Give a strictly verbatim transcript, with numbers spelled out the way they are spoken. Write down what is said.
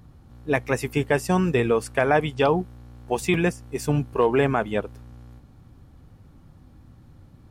La clasificación de los Calabi-Yau posibles es un problema abierto.